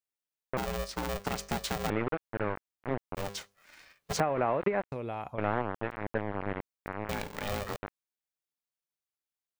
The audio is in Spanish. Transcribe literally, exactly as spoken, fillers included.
Son tres techos de libros, pero no mucho. O sea, o la odias o la... O la...